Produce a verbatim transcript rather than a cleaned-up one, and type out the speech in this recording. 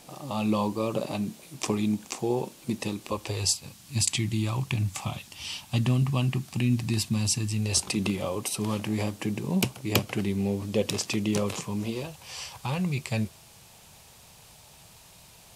uh, logger and for info with help of stdout and file. I don't want to print this message in stdout, so what we have to do, we have to remove that stdout from here, and we can